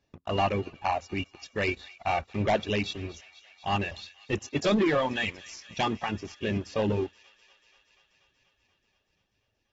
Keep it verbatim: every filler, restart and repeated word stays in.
a lot over the past week. It's great. Uh, congratulations on it. It's it's under your own name. It's John Francis Flynn Solo